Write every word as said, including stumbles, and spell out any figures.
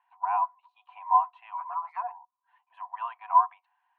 round he came on too. And like, really good. He was a really good R B.